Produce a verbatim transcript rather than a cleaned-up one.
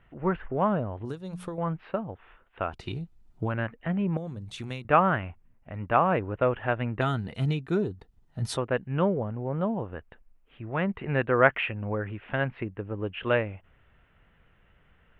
worthwhile living for oneself, thought he, when at any moment you may die, and die without having done any good, and so that no one will know of it. He went in the direction where he fancied the village lay.